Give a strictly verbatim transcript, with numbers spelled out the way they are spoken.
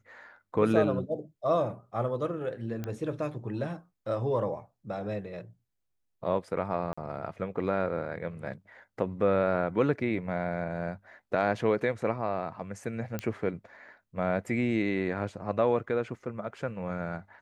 بص، كل على ال... مدار اه على مدار المسيره بتاعته كلها، آه هو روعه بامانه يعني. اه بصراحة افلام كلها جامدة يعني. طب آه، بقول لك ايه، ما انت شوقتني بصراحة، حمستني ان احنا نشوف فيلم. ما تيجي هش- هدور كده اشوف فيلم اكشن